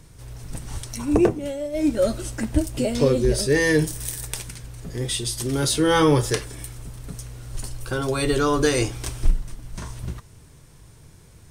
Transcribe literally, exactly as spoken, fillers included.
Plug this in. Anxious to mess around with it. Kind of waited all day.